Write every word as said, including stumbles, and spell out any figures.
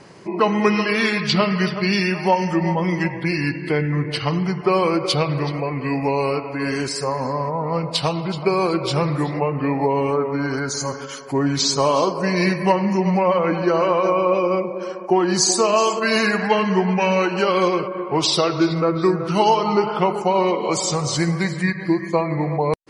कमली झंगदी वंग मंगदी तेनू झंगदा झंग मंगवा दे सां झंगदा झंग मंगवा दे सां कोई सावी वंग माया कोई सावी वंग माया ओ साडे नाल ढोल खफा असां जिंदगी तो तंग मा